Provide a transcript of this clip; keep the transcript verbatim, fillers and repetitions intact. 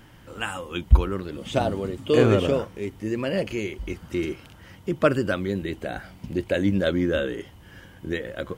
al lado, el color de los árboles, todo es eso, este, de manera que este, es parte también de esta, de esta linda vida de, de